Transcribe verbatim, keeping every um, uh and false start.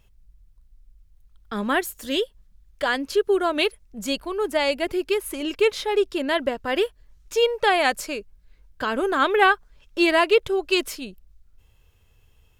আমার স্ত্রী কাঞ্চিপুরমের যে কোনও জায়গা থেকে সিল্কের শাড়ি কেনার ব্যাপারে চিন্তায় আছে কারণ আমরা এর আগে ঠকেছি।